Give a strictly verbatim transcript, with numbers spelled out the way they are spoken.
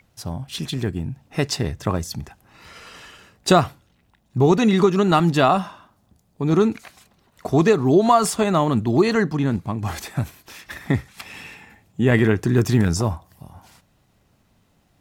그래서 실질적인 해체에 들어가 있습니다. 자, 뭐든 읽어주는 남자. 오늘은 고대 로마서에 나오는 노예를 부리는 방법에 대한 이야기를 들려드리면서